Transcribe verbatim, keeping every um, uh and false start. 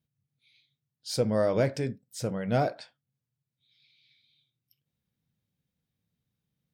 Some are elected, some are not.